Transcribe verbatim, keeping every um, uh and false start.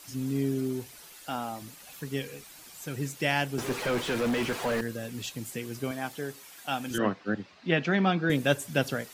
new, um, I forget. So his dad was the coach of a major player that Michigan State was going after. Um, and Draymond like, Green. Yeah, Draymond Green. That's that's right.